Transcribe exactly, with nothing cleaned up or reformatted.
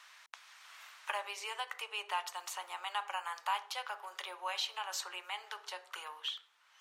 Previsió d'activitats d'ensenyament-aprenentatge que contribueixin a l'assoliment d'objectius.